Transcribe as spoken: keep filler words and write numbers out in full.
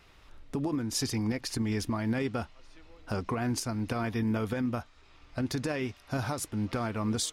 The woman sitting next to me is my neighbour. Her grandson died in November, and today her husband died on the street.